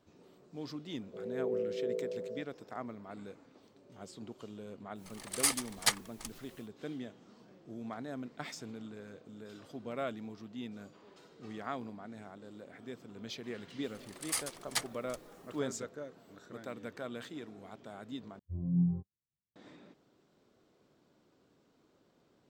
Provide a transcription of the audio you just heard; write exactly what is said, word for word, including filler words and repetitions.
موجودين معناها، والشركات الكبيره تتعامل مع مع الصندوق مع البنك الدولي ومع البنك الافريقي للتنميه، ومعناها من احسن الخبراء اللي موجودين ويعاونوا معناها على احداث المشاريع الكبيره في افريقيا قام خبراء توانسه. مطار دكار الاخير وحتى عديد مع